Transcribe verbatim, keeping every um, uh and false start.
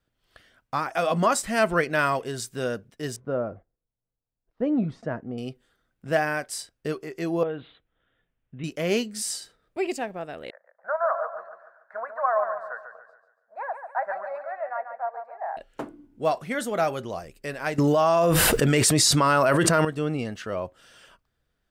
I, a must-have right now is the is the thing you sent me. That it it, it was the eggs. We can talk about that later. No, no, no. Can we do our own research? Yes, I think Ingrid and I could probably do that. Well, here's what I would like, and I love. It makes me smile every time we're doing the intro.